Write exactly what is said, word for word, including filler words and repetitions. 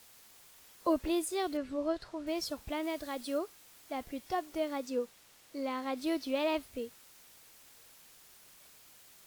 Au plaisir de vous retrouver sur Planète Radio, la plus top des radios, la radio du L F P.